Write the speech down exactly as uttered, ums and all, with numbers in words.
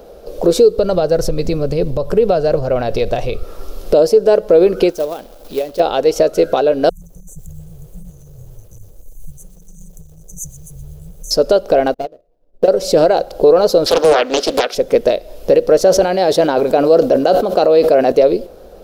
कृषी उत्पन्न बाजार समितीमध्ये बकरी बाजार भरवण्यात येत आहे। तहसीलदार प्रवीण के चव्हाण यांच्या आदेशाचे पालन न सतत करण्यात आले तर शहरात कोरोना संसर्ग वाढण्याची दाट शक्यता आहे। तरी प्रशासनाने अशा नागरिकांवर दंडात्मक कारवाई करण्यात यावी